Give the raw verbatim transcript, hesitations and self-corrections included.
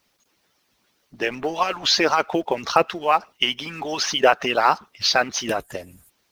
Denbora luzerako kontratua egingo zidatela esan zidaten.